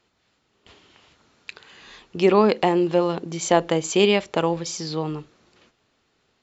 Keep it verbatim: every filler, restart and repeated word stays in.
герой энвелла десятая серия второго сезона